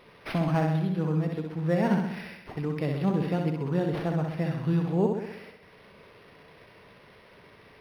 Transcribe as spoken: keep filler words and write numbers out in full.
sont ravis de remettre le couvert. C'est l'occasion de faire découvrir les savoir-faire ruraux